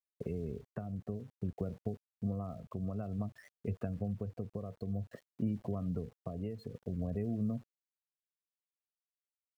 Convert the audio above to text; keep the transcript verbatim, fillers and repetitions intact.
eh, tanto el cuerpo como, la, como el alma están compuestos por átomos, y cuando fallece o muere uno,